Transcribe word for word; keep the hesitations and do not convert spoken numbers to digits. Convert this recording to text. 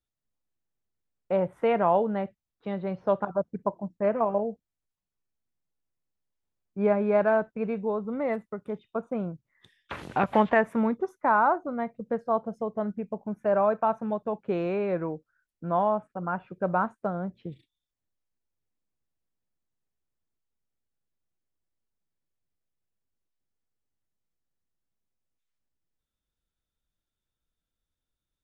É, cerol, né? Tinha gente que soltava pipa com cerol. E aí era perigoso mesmo, porque, tipo assim, acontece muitos casos, né, que o pessoal tá soltando pipa com cerol e passa um motoqueiro. Nossa, machuca bastante.